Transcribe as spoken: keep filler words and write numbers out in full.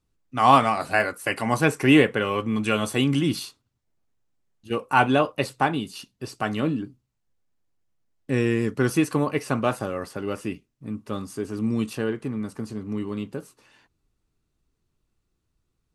No, no, o sea, sé cómo se escribe, pero no- yo no sé inglés. Yo hablo Spanish, español. Eh, pero sí es como Ex Ambassadors, algo así. Entonces es muy chévere, tiene unas canciones muy bonitas.